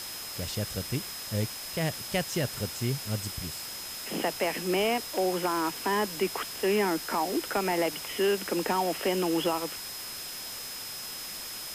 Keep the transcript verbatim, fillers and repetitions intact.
Katia Trottier, euh, Katia Trottier en dit plus. Ça permet aux enfants d'écouter un conte, comme à l'habitude, comme quand on fait nos heures